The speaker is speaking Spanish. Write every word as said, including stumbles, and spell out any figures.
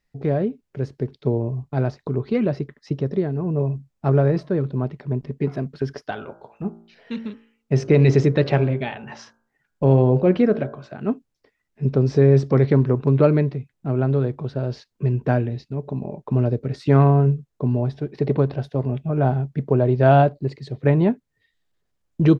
que hay respecto a la psicología y la psic- psiquiatría, ¿no? Uno habla de esto y automáticamente piensan, pues es que está loco, ¿no? Es que necesita echarle ganas o cualquier otra cosa, ¿no? Entonces, por ejemplo, puntualmente, hablando de cosas mentales, ¿no? Como, como la depresión, como esto, este tipo de trastornos, ¿no? La bipolaridad, la esquizofrenia. Yo